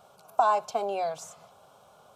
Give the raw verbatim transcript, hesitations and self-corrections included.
Five, ten years.